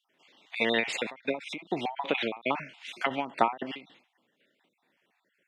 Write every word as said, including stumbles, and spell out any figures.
É, você vai dar cinco voltas lá, fica à vontade.